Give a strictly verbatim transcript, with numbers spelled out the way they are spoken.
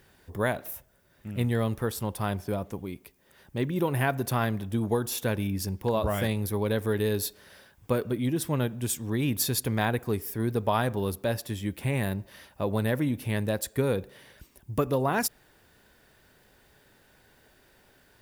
breadth mm. in your own personal time throughout the week. Maybe you don't have the time to do word studies and pull out right. things or whatever it is, but but you just want to just read systematically through the Bible as best as you can, uh, whenever you can. That's good. But the last